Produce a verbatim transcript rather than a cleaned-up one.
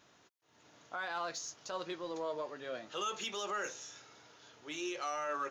Alright, Alex, tell the people of the world what we're doing. Hello, people of Earth. We are